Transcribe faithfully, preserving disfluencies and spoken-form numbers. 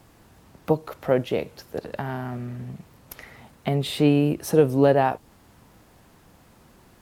book project that, um, and she sort of lit up